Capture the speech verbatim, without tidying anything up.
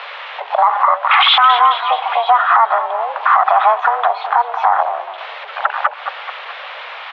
La coupe change ensuite plusieurs fois de nom pour des raisons de sponsoring.